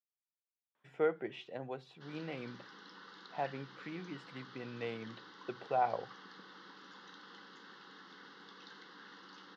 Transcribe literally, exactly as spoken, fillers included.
Refurbished and was renamed, having previously been named the Plough.